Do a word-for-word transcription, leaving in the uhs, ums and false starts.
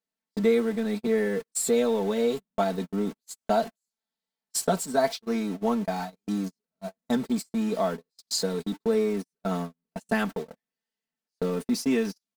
Today we're going to hear Sail Away by the group Stutz. Stutz is actually one guy. He's an M P C artist, so he plays um, a sampler. So if you see his